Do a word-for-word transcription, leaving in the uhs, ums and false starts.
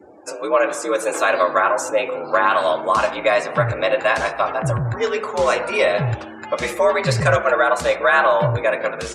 We wanted to see what's inside of a rattlesnake rattle. A lot of you guys have recommended that, and I thought that's a really cool idea. But before we just cut open a rattlesnake rattle, we gotta go to the